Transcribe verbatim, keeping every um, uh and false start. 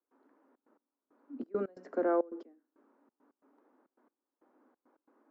юность караоке